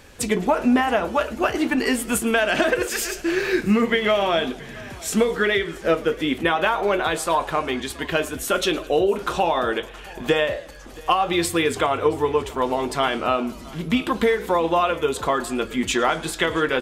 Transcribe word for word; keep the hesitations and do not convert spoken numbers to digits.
What meta? What what even is this meta? It's just moving on. Smoke Grenade of the Thief. Now that one I saw coming just because it's such an old card that obviously has gone overlooked for a long time. Um, be prepared for a lot of those cards in the future. I've discovered a